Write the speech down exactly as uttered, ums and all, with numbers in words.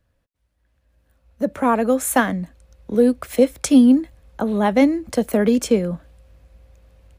The prodigal son, Luke fifteen, eleven to thirty-two.